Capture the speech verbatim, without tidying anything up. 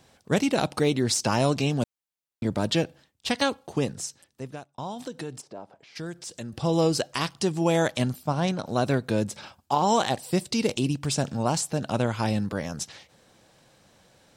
Ready to upgrade your style game with your budget? Check out Quince. They've got all the good stuff, shirts and polos, activewear, and fine leather goods, all at fifty to eighty percent less than other high-end brands.